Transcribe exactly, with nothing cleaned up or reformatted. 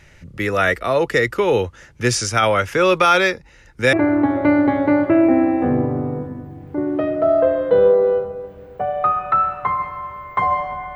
be like, oh, okay, cool, this is how I feel about it, then